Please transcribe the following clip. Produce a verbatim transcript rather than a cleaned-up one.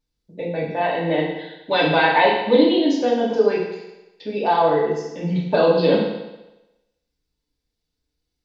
Thing like that, and then went back. I we didn't even spend up to like three hours in Belgium.